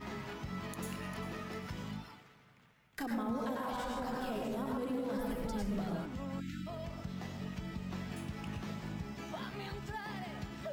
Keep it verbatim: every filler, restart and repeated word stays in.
Kamau anashuka Kenya mwezi wa Septemba.